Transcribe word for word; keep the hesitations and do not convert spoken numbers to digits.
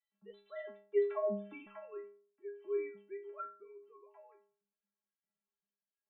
This plant is called sea holly. Its leaves being like those of holly.